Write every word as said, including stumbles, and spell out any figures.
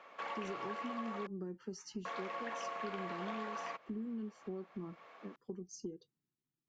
Diese Aufnahmen wurden bei Prestige Records für den damals blühenden Folk-Markt produziert.